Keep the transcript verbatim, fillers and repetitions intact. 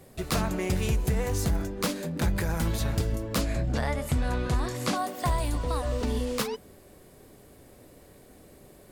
J'ai pas mérité ça, pas comme ça. But it's not my fault that you want me.